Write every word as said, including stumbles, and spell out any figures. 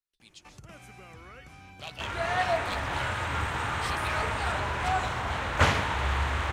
speeches. That's about right. That's